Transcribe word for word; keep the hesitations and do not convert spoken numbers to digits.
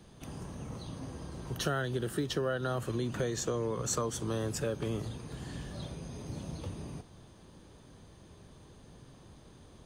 I'm trying to get a feature right now for me, Peso, or Sosa Man. Tap in.